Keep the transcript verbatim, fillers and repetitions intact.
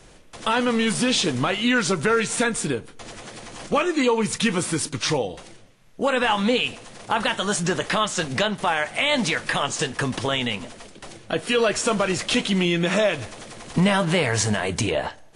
I'm a musician. My ears are very sensitive. Why do they always give us this patrol? What about me? I've got to listen to the constant gunfire and your constant complaining. I feel like somebody's kicking me in the head. Now there's an idea.